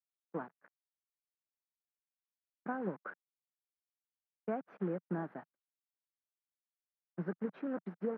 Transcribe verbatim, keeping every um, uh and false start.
Кларк. Пролог. Пять лет назад. Заключила сделку